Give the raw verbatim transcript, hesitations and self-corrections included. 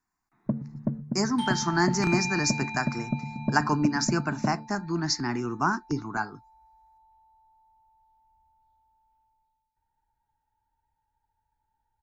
És un personatge més de l'espectacle, la combinació perfecta d'un escenari urbà i rural.